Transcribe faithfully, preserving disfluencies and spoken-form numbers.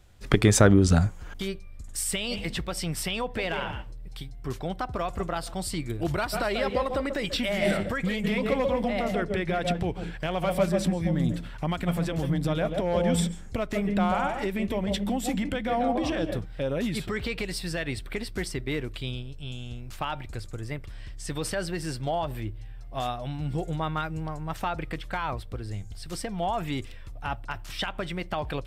Pra quem sabe usar. Que sem, tipo assim, sem operar. Que por conta própria o braço consiga. O braço tá aí, a bola também tá aí. Te vira. É, ninguém colocou no computador. É, pegar, tipo, ela vai fazer esse movimento. A máquina fazia movimentos aleatórios pra tentar, eventualmente, conseguir pegar um objeto. Era isso. E por que que eles fizeram isso? Porque eles perceberam que em, em fábricas, por exemplo, se você às vezes move uh, uma, uma, uma, uma fábrica de carros, por exemplo. Se você move a, a chapa de metal que ela